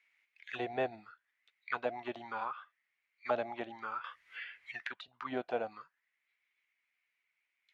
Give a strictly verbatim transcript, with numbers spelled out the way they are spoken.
Les mêmes, Madame Galimard, Madame Galimard, une petite bouillotte à la main.